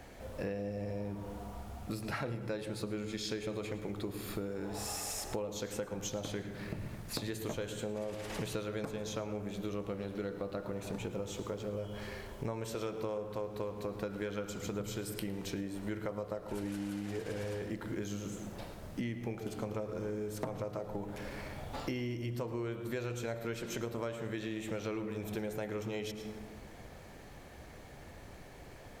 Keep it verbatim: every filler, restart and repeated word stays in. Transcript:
Zdali, daliśmy sobie rzucić sześćdziesiąt osiem punktów z pola trzech sekund przy naszych trzydziestu sześciu. No, myślę, że więcej nie trzeba mówić, dużo pewnie zbiórek w ataku, nie chcę mi się teraz szukać, ale no, myślę, że to, to, to, to te dwie rzeczy przede wszystkim, czyli zbiórka w ataku i, i, i punkty z, kontra, z kontrataku. I, I to były dwie rzeczy, na które się przygotowaliśmy, wiedzieliśmy, że Lublin w tym jest najgroźniejszy.